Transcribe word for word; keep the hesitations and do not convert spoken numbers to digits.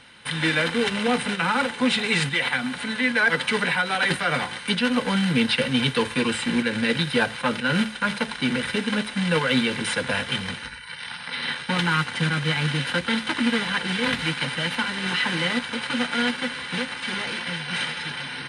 في الليل هادو موا في النهار كلشي الازدحام، في الليل راك تشوف الحاله راهي فارغه. إجراء من شأنه توفير السيولة المالية فضلا عن تقديم خدمة نوعية للزبائن. ومع اقتراب عيد الفطر تقدر العائلات بكثافة على المحلات والفضاءات لاقتناء الألبسة.